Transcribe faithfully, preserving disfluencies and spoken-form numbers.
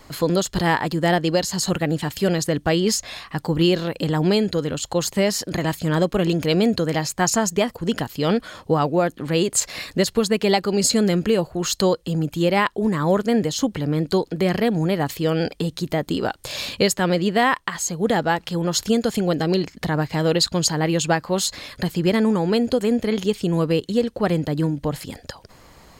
fondos para ayudar a diversas organizaciones del país a cubrir el aumento de los costes relacionado por el incremento de las tasas de adjudicación o award rates después de que la Comisión de Empleo Justo emitiera una orden de suplemento de remuneración equitativa. Esta medida aseguraba que unos ciento cincuenta mil trabajadores con salarios bajos recibieran un aumento de entre el diecinueve y el cuarenta y uno por ciento.